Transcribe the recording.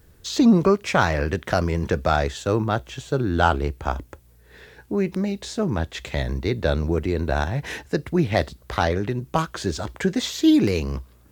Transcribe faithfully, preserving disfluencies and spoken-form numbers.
single child had come in to buy so much as a lollipop. We'd made so much candy, Dunwoody and I, that we had it piled in boxes up to the ceiling.